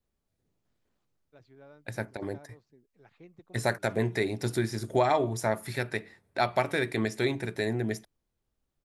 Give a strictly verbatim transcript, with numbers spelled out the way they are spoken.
la ciudad antes de los Exactamente. carros, eh, la gente cómo se movía. Exactamente. Y entonces tú dices, wow, o sea, fíjate, aparte de que me estoy entreteniendo y me